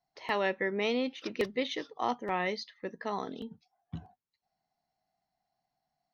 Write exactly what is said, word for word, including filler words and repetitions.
however, managed to get a bishop authorized for the colony.